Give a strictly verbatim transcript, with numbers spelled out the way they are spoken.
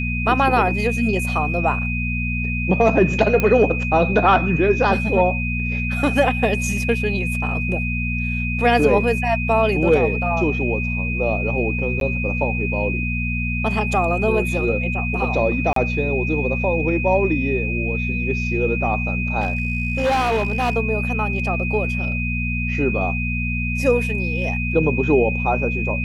妈妈的耳机就是你藏的吧？妈妈耳机当然不是我藏的，你别瞎说。妈妈的耳机就是你藏的，不然怎么会在包里都找不到？就是我藏的，然后我刚刚才把它放回包里。哦，他找了那么久都没找到，我找一大圈，我最后把它放回包里。我是一个邪恶的大反派。对啊，我们那都没有看到你找的过程。是吧？就是你，根本不是我趴下去找。